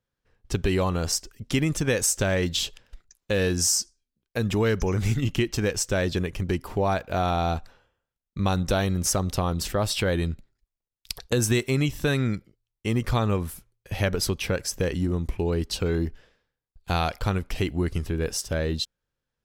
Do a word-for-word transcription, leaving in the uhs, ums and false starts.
to be honest. Getting to that stage is enjoyable, and then you get to that stage and it can be quite uh, mundane and sometimes frustrating. Is there anything, any kind of habits or tricks that you employ to uh, kind of keep working through that stage?